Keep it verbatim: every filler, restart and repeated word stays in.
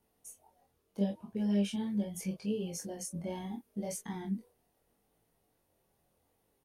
Their population density is less than less and